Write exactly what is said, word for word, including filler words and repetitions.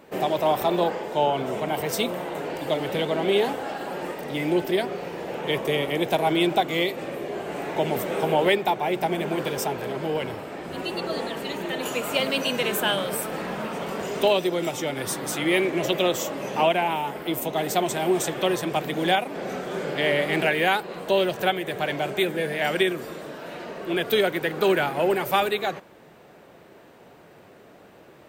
Estamos trabajando con, con AGESIC y con el Ministerio de Economía y Industria este, en esta herramienta que como, como venta a país también es muy interesante, ¿no? Es muy buena. ¿En qué tipo de inversiones están especialmente interesados? Todo tipo de inversiones. Si bien nosotros ahora focalizamos en algunos sectores en particular, eh, en realidad todos los trámites para invertir, desde abrir un estudio de arquitectura o una fábrica,